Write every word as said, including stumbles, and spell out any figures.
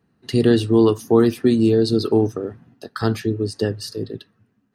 When the dictator's rule of forty-three years was over, the country was devastated.